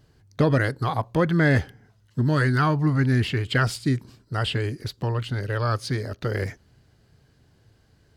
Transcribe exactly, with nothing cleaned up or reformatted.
Dobre, no a poďme k mojej najobľúbenejšej časti našej spoločnej relácie a to je